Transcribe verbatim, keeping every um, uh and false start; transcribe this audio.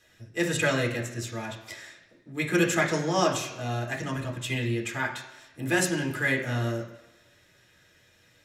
If Australia gets this right, we could attract a large uh, economic opportunity, attract investment and create uh,